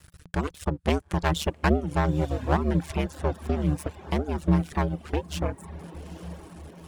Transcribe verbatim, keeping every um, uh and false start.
God forbid that I should undervalue the warm and faithful feelings of any of my fellow creatures.